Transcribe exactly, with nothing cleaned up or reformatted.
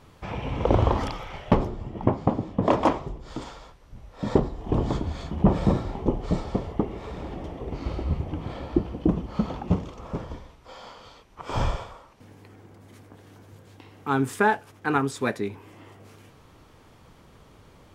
I'm fat and I'm sweaty.